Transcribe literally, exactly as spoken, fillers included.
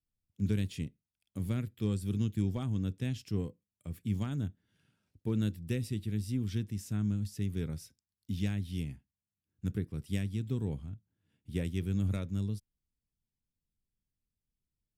До речі, варто звернути увагу на те, що в Івана понад десять разів вжитий саме ось цей вираз «Я є». Наприклад, «Я є дорога», «Я є виноградна лоза».